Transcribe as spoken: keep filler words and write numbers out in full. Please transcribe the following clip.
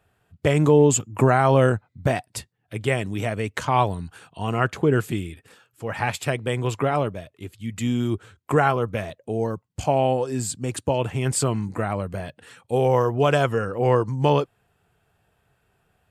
Bengals Growler Bet. Again, we have a column on our Twitter feed for hashtag Bengals Growler Bet. If you do Growler Bet, or Paul is makes bald handsome Growler Bet, or whatever, or mullet